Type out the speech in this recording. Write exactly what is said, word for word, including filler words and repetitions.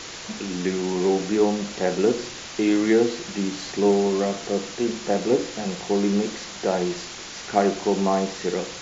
Lerobulin tablets, Aerius D-Chloraprotide tablets, and Colimix Diacylcomine syrup.